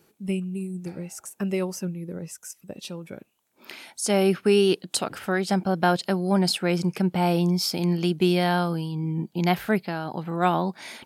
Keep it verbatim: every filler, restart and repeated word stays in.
they knew the risks, and they also knew the risks for their children. So if we talk, for example, about awareness-raising campaigns in Libya or in, in Africa overall,